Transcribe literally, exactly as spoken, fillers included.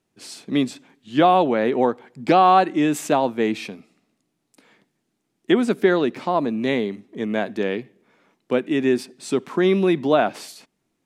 It means Yahweh or God is salvation. It was a fairly common name in that day, but it is supremely blessed